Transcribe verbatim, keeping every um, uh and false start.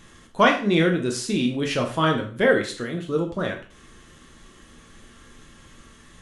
Quite near to the sea we shall find a very strange little plant.